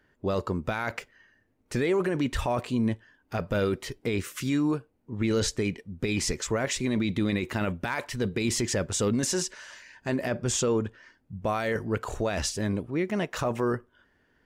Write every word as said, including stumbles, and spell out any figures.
Welcome back. Today we're going to be talking about a few real estate basics. We're actually going to be doing a kind of back to the basics episode, and this is an episode by request, and we're going to cover